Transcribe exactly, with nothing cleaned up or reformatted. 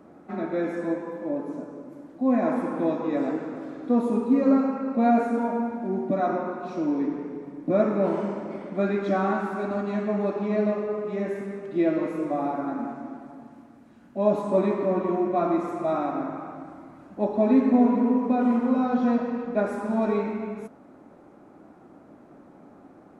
Nebesko Oca. Koja su to djela? To su djela koja smo upravo čuli. Prvo, veličanstveno njegovo djelo jest djelo stvaranja. O, s koliko ljubavi stvara, o koliko ljubavi ulaže da stvori